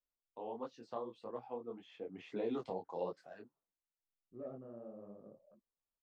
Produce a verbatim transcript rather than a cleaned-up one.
هو ماتش صعب بصراحة، وأنا مش مش لاقي له توقعات، فاهم؟ لا انا